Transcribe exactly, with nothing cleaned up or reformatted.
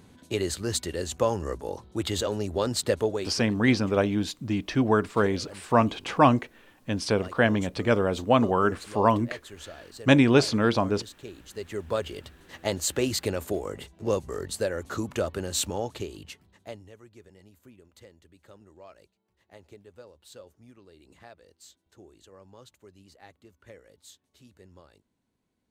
It is listed as vulnerable, which is only one step away. The same reason that I used the two-word phrase front trunk instead of cramming it together as one word, frunk. Many listeners on this cage that your budget and space can afford. Lovebirds that are cooped up in a small cage and never given any freedom tend to become neurotic and can develop self-mutilating habits. Toys are a must for these active parrots. Keep in mind,